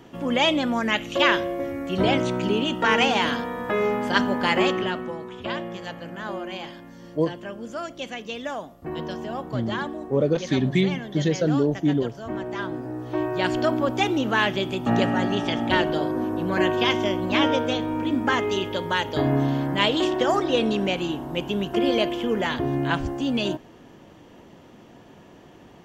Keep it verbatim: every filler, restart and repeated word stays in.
που λένε μοναξιά, τη λένε σκληρή παρέα. Θα έχω καρέκλα από οξιά και θα περνάω ωραία. Oh. Θα τραγουδώ και θα γελώ με το Θεό κοντά μου oh, και θα μου φαίνονται μελώ τα κατορθώματά μου. Γι' αυτό ποτέ μη βάζετε την κεφαλή σας κάτω. Η μοναξιά σας νοιάζεται πριν πάτε στον πάτο. Να είστε όλοι ενήμεροι με τη μικρή λεξούλα. Αυτή είναι η